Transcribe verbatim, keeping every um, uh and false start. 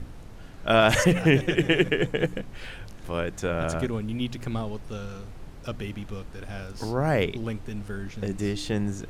Uh, but uh, that's a good one. You need to come out with the a baby book that has right LinkedIn versions, editions,